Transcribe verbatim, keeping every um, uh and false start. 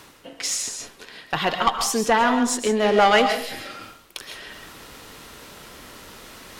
They had ups and downs in their life.